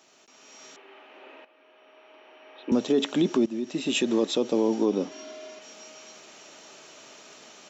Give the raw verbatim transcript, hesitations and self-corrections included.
смотреть клипы две тысячи двадцатого года